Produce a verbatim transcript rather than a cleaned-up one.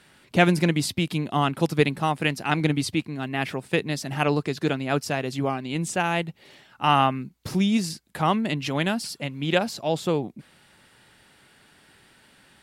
Kevin's going to be speaking on cultivating confidence. I'm going to be speaking on natural fitness and how to look as good on the outside as you are on the inside. Um, please come and join us and meet us. Also,